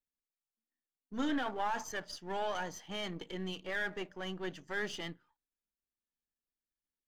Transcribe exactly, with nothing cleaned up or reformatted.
Muna Wasif's role as Hind in the Arabic language version